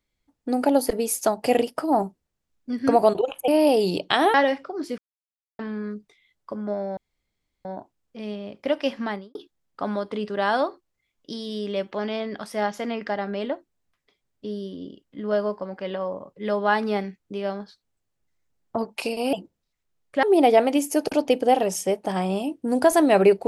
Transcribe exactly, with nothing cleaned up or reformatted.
Nunca los he visto. Qué rico. Como Ujú. con dulce y... Ah, Claro, es como si fueran como, eh, creo que es maní, como triturado, y le ponen, o sea, hacen el caramelo y luego como que lo, lo bañan, digamos. ok. Claro, mira, ya me diste otro tip de receta, ¿eh? Nunca se me abrió